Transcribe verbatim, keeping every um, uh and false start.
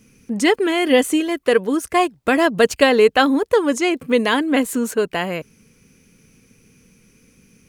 جب میں رسیلے تربوز کا ایک بڑا بچکا لیتا ہوں تو مجھے اطمینان محسوس ہوتا ہے۔